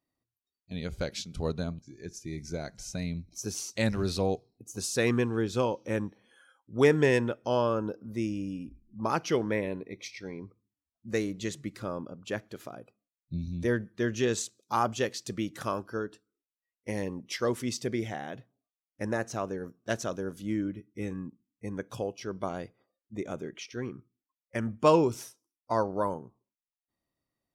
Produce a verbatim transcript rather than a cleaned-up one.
any affection toward them. It's the exact same it's this, end result. It's the same end result. And women on the macho man extreme, they just become objectified. Mm-hmm. They're they're just objects to be conquered and trophies to be had, and that's how they're that's how they're viewed in in the culture by the other extreme. And both are wrong.